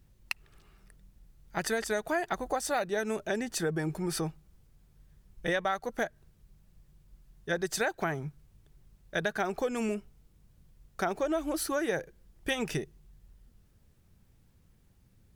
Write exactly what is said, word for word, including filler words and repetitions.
Akyerɛkyerɛ kwan akokɔsradeɛ no ani kyerɛ benkum so. Ɛyɛ baako pɛ. Yɛde kyerɛ kwan. Ɛda kanko no mu. Kanko no ahosuo yɛ pinki.